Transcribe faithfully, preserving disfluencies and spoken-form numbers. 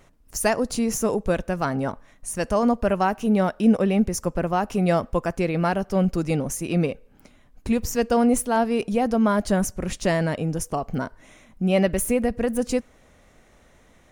Vse oči so uprte vanjo, svetovno prvakinjo in olimpijsko prvakinjo, po kateri maraton tudi nosi ime. Kljub svetovni slavi je domača, sproščena in dostopna. Njene besede pred začetkom